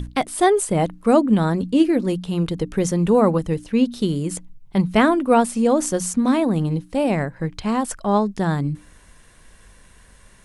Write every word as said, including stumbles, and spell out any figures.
At sunset, Grognon eagerly came to the prison door with her three keys and found Graciosa smiling and fair, her task all done.